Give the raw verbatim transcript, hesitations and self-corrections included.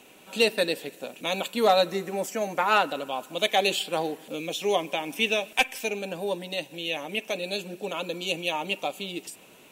ثلاثة آلاف هكتار، مع نحكيو على دي ديمونسيون بعاد على بعض. وذاك علاش راهو مشروع نتاع نفيذة أكثر من هو مياه مياه عميقة، لنجم يكون عندنا مياه مياه عميقة في